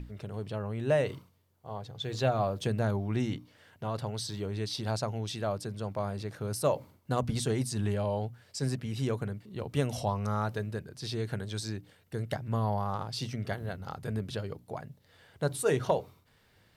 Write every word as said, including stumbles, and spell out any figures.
你可能会比较容易累啊，想睡觉、倦怠无力，然后同时有一些其他上呼吸道的症状，包含一些咳嗽，然后鼻水一直流，甚至鼻涕有可能有变黄啊等等的，这些可能就是跟感冒啊、细菌感染啊等等比较有关。那最后